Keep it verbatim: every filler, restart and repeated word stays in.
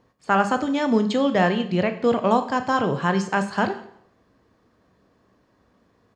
Salah satunya muncul dari Direktur Lokataru Haris Azhar